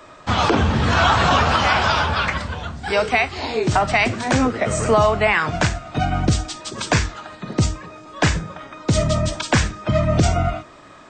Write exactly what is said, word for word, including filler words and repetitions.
You okay? Okay? I'm okay. Slow down.